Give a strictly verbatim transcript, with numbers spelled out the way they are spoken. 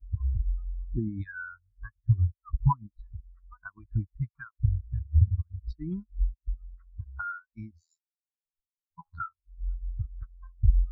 the uh, actual point at which we pick up in chapter nineteen uh, is